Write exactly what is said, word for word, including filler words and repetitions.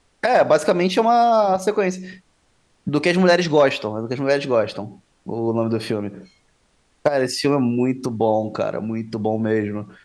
É, basicamente é uma sequência do que as mulheres gostam, é do que as mulheres gostam, o nome do filme. Cara, esse filme é muito bom, cara, muito bom mesmo.